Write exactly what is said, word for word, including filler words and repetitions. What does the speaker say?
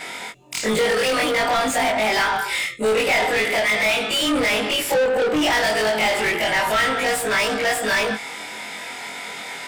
जनवरी महीना कौन सा है पहला, वो भी कैलकुलेट करना है। नाइनटीन नाइंटी फोर को भी अलग अलग कैलकुलेट करना है। One plus nine plus nine